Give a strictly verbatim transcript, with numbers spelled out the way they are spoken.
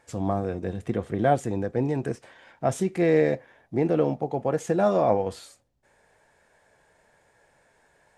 son más de- del estilo freelancer, independientes. Así que viéndolo un poco por ese lado, a vos.